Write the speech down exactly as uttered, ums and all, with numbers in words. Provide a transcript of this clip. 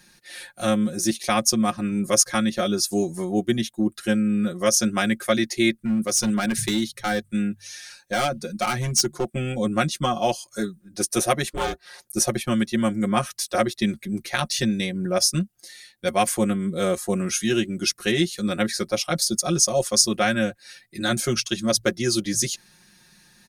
ähm, sich klar zu machen, was kann ich alles, wo, wo bin ich gut drin, was sind meine Qualitäten, was sind meine Fähigkeiten, ja, dahin zu gucken und manchmal auch, das, das habe ich mal, das habe ich mal mit jemandem gemacht, da habe ich den ein Kärtchen nehmen lassen. Der war vor einem, äh, vor einem schwierigen Gespräch und dann habe ich gesagt, da schreibst du jetzt alles auf, was so deine, in Anführungsstrichen, was bei dir so die Sicht